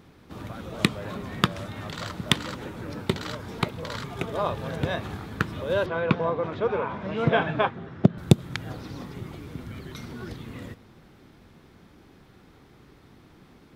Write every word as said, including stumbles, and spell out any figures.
Oh, muy bien. Podrías haber jugado con nosotros.